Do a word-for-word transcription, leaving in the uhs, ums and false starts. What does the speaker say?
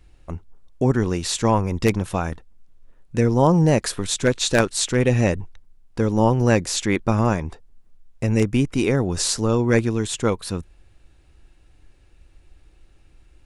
orderly, strong, and dignified. Their long necks were stretched out straight ahead, their long legs straight behind, and they beat the air with slow, regular strokes of